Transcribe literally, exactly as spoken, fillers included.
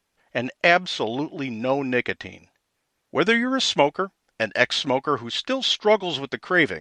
and absolutely no nicotine. Whether you're a smoker, an ex-smoker who still struggles with the craving,